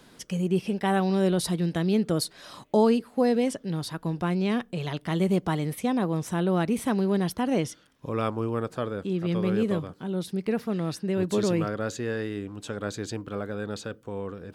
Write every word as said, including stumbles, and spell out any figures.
que dirigen cada uno de los ayuntamientos. Hoy, jueves, nos acompaña el alcalde de Palenciana, Gonzalo Ariza. Muy buenas tardes. Hola, muy buenas tardes. Y bienvenido a, a los micrófonos de Hoy por Hoy. Muchísimas gracias y muchas gracias siempre a la cadena SER por